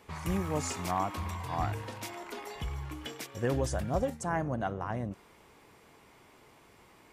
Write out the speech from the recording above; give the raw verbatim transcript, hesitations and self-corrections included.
he was not harmed. There was another time when a lion